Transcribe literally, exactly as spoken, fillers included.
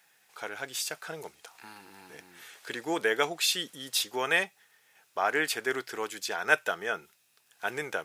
역할을 하기 시작하는 겁니다. 음. 네. 그리고 내가 혹시 이 직원의 말을 제대로 들어주지 않았다면 않는다면